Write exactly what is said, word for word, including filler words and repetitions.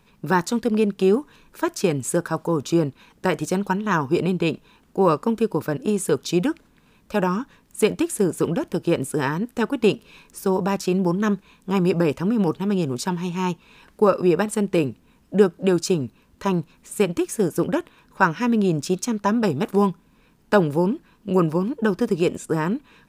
và Trung tâm Nghiên cứu Phát triển Dược học cổ truyền tại thị trấn Quán Lào, huyện Yên Định của Công ty Cổ phần Y Dược Trí Đức. Theo đó, diện tích sử dụng đất thực hiện dự án theo quyết định số ba chín bốn năm ngày mười bảy tháng mười một năm hai nghìn không trăm hai mươi hai của Ủy ban nhân dân tỉnh được điều chỉnh thành diện tích sử dụng đất khoảng hai mươi nghìn chín trăm tám mươi bảy mét vuông. Tổng vốn, nguồn vốn đầu tư thực hiện dự án